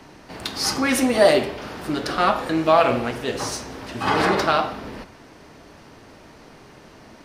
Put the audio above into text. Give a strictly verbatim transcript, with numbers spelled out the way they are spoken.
Squeezing the egg from the top and bottom like this. Two fingers on the top,